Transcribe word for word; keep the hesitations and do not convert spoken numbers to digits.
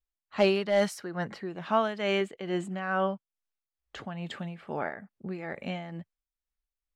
hiatus. We went through the holidays. It is now twenty twenty-four. We are in